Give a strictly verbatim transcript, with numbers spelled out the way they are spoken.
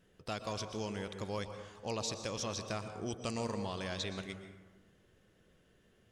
tämä kausi tuonut, jotka voi olla sitten osa sitä uutta normaalia esimerkiksi